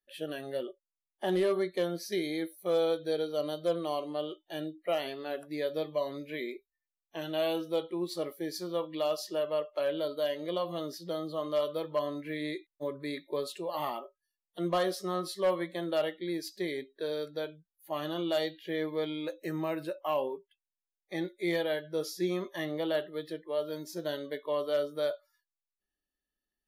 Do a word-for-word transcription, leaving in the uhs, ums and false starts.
angle. And here we can see if uh, there is another normal n prime at the other boundary, and as the two surfaces of glass slab are parallel, the angle of incidence on the other boundary would be equals to r. And by Snell's law, we can directly state uh, that final light ray will emerge out in air at the same angle at which it was incident, because as the